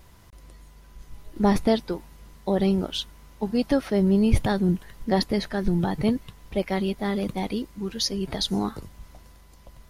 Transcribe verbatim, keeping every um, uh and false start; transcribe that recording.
Baztertu, oraingoz, ukitu feministadun gazte euskaldun baten prekarietateari buruz egitasmoa.